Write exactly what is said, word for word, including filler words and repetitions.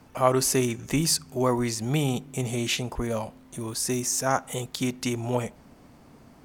how to say this worries me in Haitian Creole. You will say ça inquiète moi.